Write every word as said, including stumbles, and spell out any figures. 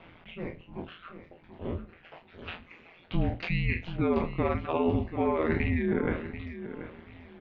Тупица канал Мария.